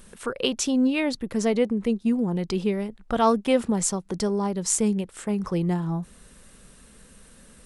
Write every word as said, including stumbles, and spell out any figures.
for eighteen years because I didn't think you wanted to hear it, but I'll give myself the delight of saying it frankly now.